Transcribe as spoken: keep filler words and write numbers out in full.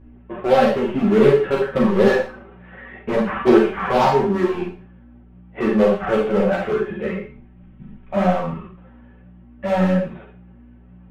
Well, I think he really took some risks and was probably his most personal effort to date. Um, and